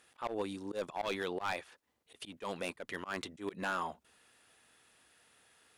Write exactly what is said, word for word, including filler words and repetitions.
How will you live all your life if you don't make up your mind to do it now?